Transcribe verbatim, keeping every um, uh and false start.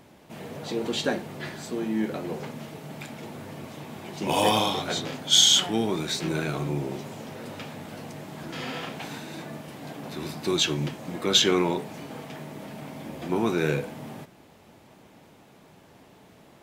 仕事したい、そういうあの人生ああ、そうですね。あのどうでしょう、昔あの今まで